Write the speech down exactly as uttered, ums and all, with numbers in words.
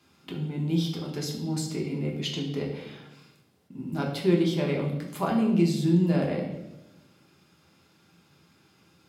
und mir nicht. Und das musste in eine bestimmte natürlichere und vor allem gesündere